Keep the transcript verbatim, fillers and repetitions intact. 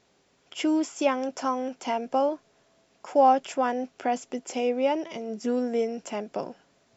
Chu Siang Tong Temple Kuo Chuan Presbyterian and Zu Lin Temple